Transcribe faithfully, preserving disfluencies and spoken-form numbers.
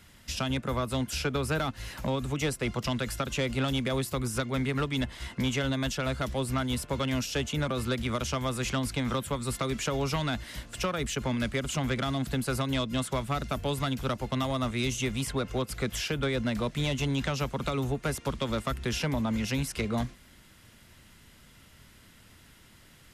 Mieszczanie prowadzą trzy do zera. O dwudziestej początek starcia Jagiellonii Białystok z Zagłębiem Lubin. Niedzielne mecze Lecha Poznań z Pogonią Szczecin oraz Legii Warszawa ze Śląskiem Wrocław zostały przełożone. Wczoraj, przypomnę, pierwszą wygraną w tym sezonie odniosła Warta Poznań, która pokonała na wyjeździe Wisłę Płock trzy do jednego. Opinia dziennikarza portalu W P Sportowe Fakty Szymona Mierzyńskiego.